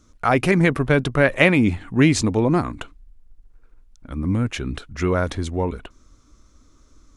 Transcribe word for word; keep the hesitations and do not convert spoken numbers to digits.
I came here prepared to pay any reasonable amount." And the merchant drew out his wallet.